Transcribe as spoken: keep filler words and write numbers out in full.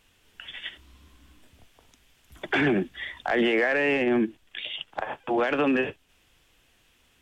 Al llegar eh, al lugar donde